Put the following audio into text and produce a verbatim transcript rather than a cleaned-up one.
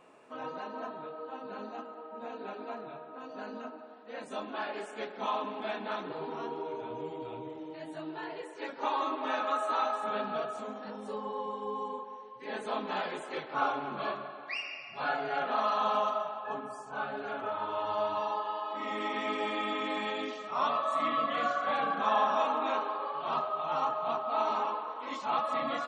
Der Sommer ist gekommen, Nanu. Der Sommer ist gekommen, was sagst du denn dazu? dazu? Der Sommer ist gekommen, Wallera und Wallera. Ich hab sie nicht verlangt, ha, ha, ha, ha. Ich hab sie nicht